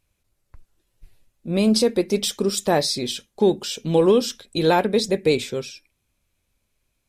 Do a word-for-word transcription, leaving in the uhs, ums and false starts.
Menja petits crustacis, cucs, mol·luscs i larves de peixos.